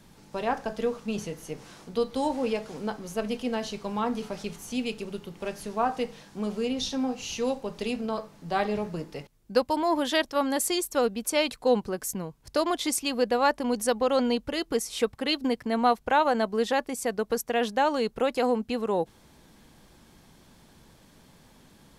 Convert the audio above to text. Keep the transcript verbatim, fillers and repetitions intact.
Порядка трьох місяців. До того, як завдяки нашій команді фахівців, які будуть тут працювати, ми вирішимо, що потрібно далі робити. Допомогу жертвам насильства обіцяють комплексну. В тому числі видаватимуть заборонний припис, щоб кривдник не мав права наближатися до постраждалої протягом півроку.